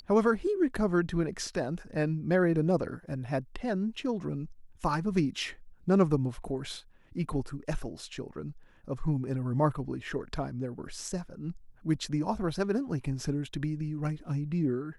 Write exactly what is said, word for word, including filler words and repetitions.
However, he recovered to an extent, and married another, and had ten children, five of each, none of them, of course, equal to Ethel's children, of whom in a remarkably short time there were seven, which the authoress evidently considers to be the right idea.